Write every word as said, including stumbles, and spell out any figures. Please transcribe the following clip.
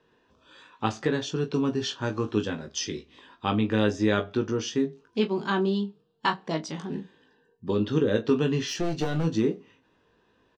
আজকের আসরে তোমাদের স্বাগত জানাচ্ছি। আমি গাজী আব্দুর রশিদ এবং আমি আক্তার জাহান। বন্ধুরা, তোমরা নিশ্চয়ই জানো যে